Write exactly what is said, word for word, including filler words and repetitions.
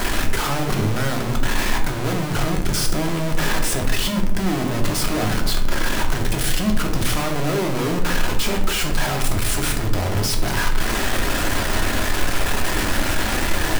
caiu nela, levantando stenen said he too that was flat, and if he couldn't find an owner, Jack should have the fifty dollars back.